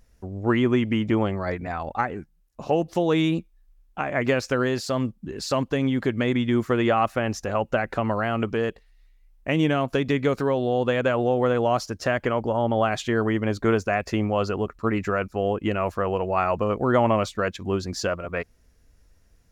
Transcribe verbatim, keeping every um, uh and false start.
really be doing right now? I hopefully, I, I guess there is some something you could maybe do for the offense to help that come around a bit. And, you know, they did go through a lull. They had that lull where they lost to Tech in Oklahoma last year, where even as good as that team was, it looked pretty dreadful, you know, for a little while. But we're going on a stretch of losing seven of eight.